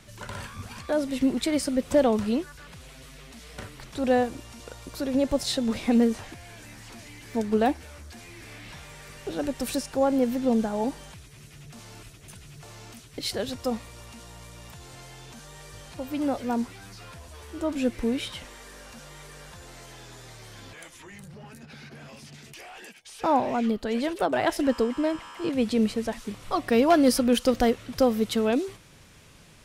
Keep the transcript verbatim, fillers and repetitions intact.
Teraz byśmy ucięli sobie te rogi, które, których nie potrzebujemy w ogóle, żeby to wszystko ładnie wyglądało. Myślę, że to powinno nam dobrze pójść. O, ładnie to idzie. Dobra, ja sobie to utnę i widzimy się za chwilę. Okej, okay, ładnie sobie już tutaj to wyciąłem.